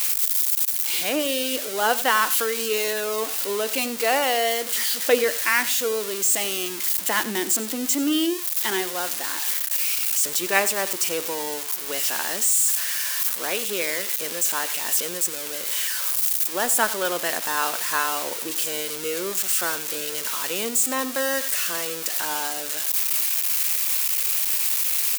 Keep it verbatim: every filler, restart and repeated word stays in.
Hey, love that for you. Looking good. But you're actually saying, that meant something to me, and I love that. Since you guys are at the table with us, right here in this podcast, in this moment, let's talk a little bit about how we can move from being an audience member, kind of